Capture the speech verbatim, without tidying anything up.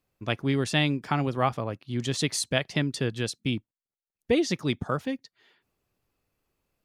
like we were saying kind of with Rafa, like you just expect him to just be basically perfect.